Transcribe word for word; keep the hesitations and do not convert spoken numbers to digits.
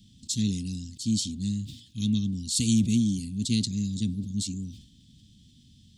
犀利啦！之前咧啱啱啊四比二贏個車仔啊，真係唔好講笑啊！